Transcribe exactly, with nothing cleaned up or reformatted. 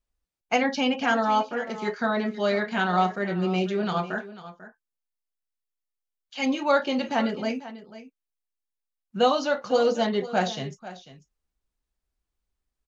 Entertain a counteroffer if your current employer counteroffered and we made you an offer. Can you work independently? Those are close-ended questions.